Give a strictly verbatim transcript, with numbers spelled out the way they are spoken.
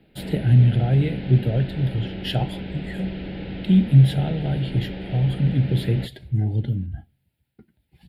eine Reihe bedeutender Schachbücher, die in zahlreiche Sprachen übersetzt wurden.